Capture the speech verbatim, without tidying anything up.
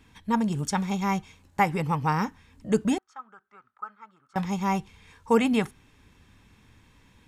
năm hai nghìn không trăm hai mươi hai tại huyện Hoàng Hóa. Được biết, trong đợt tuyển quân hai nghìn không trăm hai mươi hai, Hội Liên hiệp